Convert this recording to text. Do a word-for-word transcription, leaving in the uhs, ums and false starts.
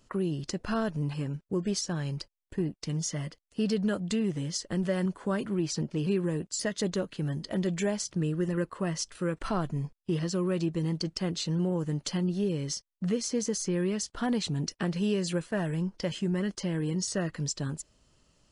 agree to pardon him will be signed, Putin said. He did not do this, and then quite recently he wrote such a document and addressed me with a request for a pardon. He has already been in detention more than ten years. This is a serious punishment, and he is referring to humanitarian circumstances.